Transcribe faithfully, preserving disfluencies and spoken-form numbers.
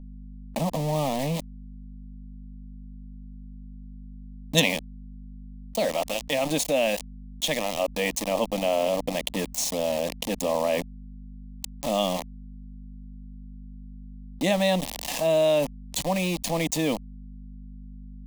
I don't know why. Anyway, sorry about that. Yeah, I'm just uh, checking on updates. You know, hoping uh, hoping that kid's uh, kid's all right. Uh, yeah, man. Uh, twenty twenty-two.